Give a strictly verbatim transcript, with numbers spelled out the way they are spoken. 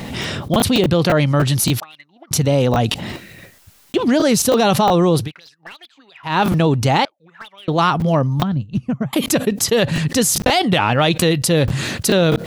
once we had built our emergency fund, and even today, like, you really still got to follow the rules, because now that you have no debt, you have a lot more money, right, to, to, to spend on, right, to, to, to